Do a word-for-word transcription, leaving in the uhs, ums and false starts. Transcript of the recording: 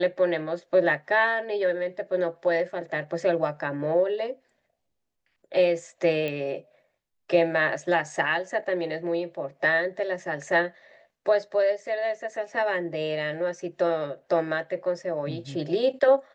le ponemos pues la carne y obviamente pues no puede faltar pues el guacamole, este, ¿qué más? La salsa también es muy importante, la salsa pues puede ser de esa salsa bandera, ¿no? Así to- tomate con cebolla y Ujú. chilito